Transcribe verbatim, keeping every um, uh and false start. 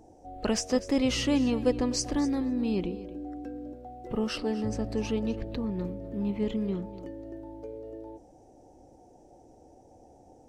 простоты решений в этом странном мире. Прошлое назад уже никто нам не вернет.